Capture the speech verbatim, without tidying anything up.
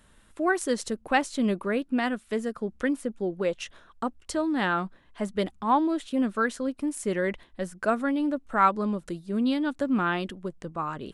force us to question a great metaphysical principle which, up till now, has been almost universally considered as governing the problem of the union of the mind with the body.